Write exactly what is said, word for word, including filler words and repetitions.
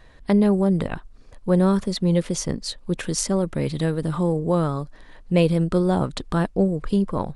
And no wonder, when Arthur's munificence, which was celebrated over the whole world, made him beloved by all people.